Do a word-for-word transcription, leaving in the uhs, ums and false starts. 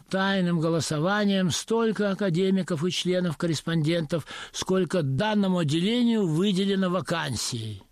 тайным голосованием столько академиков и членов-корреспондентов, сколько данному отделению выделено вакансий.